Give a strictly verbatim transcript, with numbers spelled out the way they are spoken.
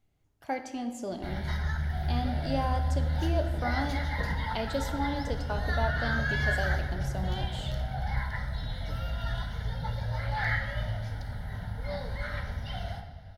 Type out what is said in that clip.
Cartoon Saloon. And yeah, to be upfront, I just wanted to talk about them because I like them so much.